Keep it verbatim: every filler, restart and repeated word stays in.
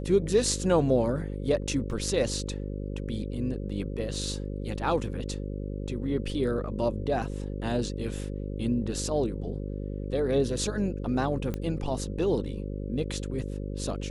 To exist no more, yet to persist, to be in the abyss, yet out of it, to reappear above death as if indissoluble, there is a certain amount of impossibility mixed with such